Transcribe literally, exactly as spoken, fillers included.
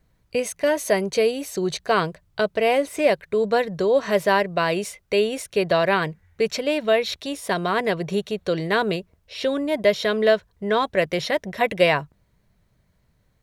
इसका संचयी सूचकांक अप्रैल से अक्टूबर दो हजार बाईस तेईस के दौरान पिछले वर्ष की समान अवधि की तुलना में शून्य दशमलव नौ प्रतिशत घट गया।